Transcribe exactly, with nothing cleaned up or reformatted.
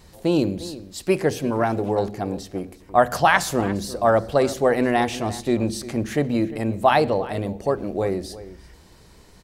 themes. Speakers from around the world come and speak. Our classrooms are a place where international students contribute in vital and important ways.